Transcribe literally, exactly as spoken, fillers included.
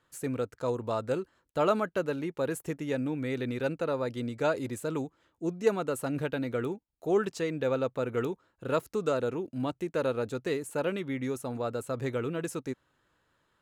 ಸಿಮ್ರತ್ ಕೌರ್ ಬಾದಲ್, ತಳಮಟ್ಟದಲ್ಲಿ ಪರಿಸ್ಥಿತಿಯನ್ನು ಮೇಲೆ ನಿರಂತರವಾಗಿ ನಿಗಾ ಇರಿಸಲು ಉದ್ಯಮದ ಸಂಘಟನೆಗಳು, ಕೋಲ್ಡ್ ಚೈನ್ ಡೆವಲಪರ್ಗಳು, ರಫ್ತುದಾರರು ಮತ್ತಿತರರ ಜೊತೆ ಸರಣಿ ವಿಡಿಯೋ ಸಂವಾದ ಸಭೆಗಳು ನಡೆಸುತ್ತಿದ್ದಾರೆ.